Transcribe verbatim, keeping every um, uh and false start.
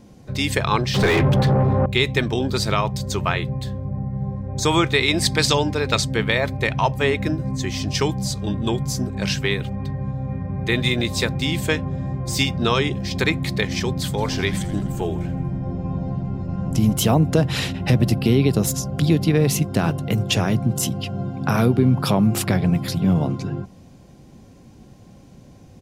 Tiefe anstrebt, geht dem Bundesrat zu weit. So würde insbesondere das bewährte Abwägen zwischen Schutz und Nutzen erschwert. Denn die Initiative sieht neu strikte Schutzvorschriften vor. Die Initianten haben dagegen, dass die Biodiversität entscheidend sei, auch beim Kampf gegen den Klimawandel.